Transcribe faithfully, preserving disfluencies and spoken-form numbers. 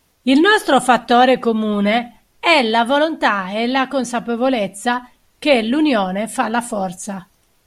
Il nostro fattore comune è la volontà e la consapevolezza che l'unione fa la forza.